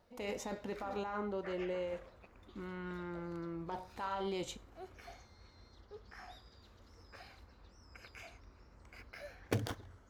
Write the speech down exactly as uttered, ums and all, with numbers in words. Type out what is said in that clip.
Sempre parlando delle mm, battaglie